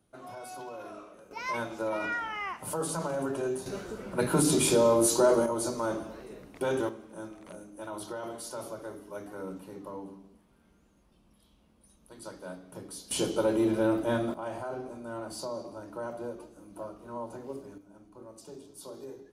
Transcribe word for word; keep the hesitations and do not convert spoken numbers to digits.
Passed away, and uh, the first time I ever did an acoustic show, I was grabbing. I was in my bedroom, and and I was grabbing stuff like a like a capo, things like that, picks shit that I needed, and, and I had it in there, and I saw it, and I grabbed it, and thought, you know, I'll take it with me and, and put it on stage. And so I did.